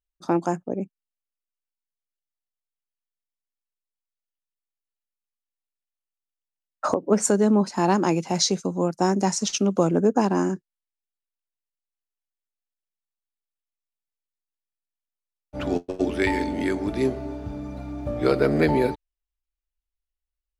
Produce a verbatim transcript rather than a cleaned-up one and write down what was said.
خانم قفاری. خب استاد محترم اگه تشریف آوردن دستشون رو بالا ببرن. تو حوزه علمیه بودیم یادم نمیاد